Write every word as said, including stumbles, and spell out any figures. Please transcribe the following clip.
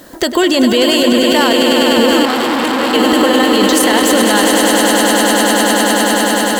க்குள் என் வேலையை முடித்தால் எடுத்துக்கொள்ளலாம் என்று சார் சொன்னார்.